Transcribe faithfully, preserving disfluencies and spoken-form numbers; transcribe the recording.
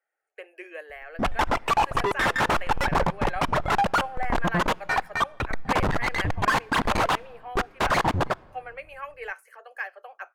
เป็นเดือนแล้วแล้วก็คือฉันจ่ายเต็มไปแล้วด้วยแล้วโรงแรมอะไรปกติเขาต้องอัปเกรดให้ไหมพอไม่มีพอมันไม่มีห้องที่แบบพอมันไม่มีห้องดีลักซ์ที่เขาต้องการเขาต้องอัป